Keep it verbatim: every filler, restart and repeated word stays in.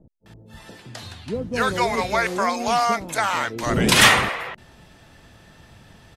You're going, You're going away, away for a long time, buddy.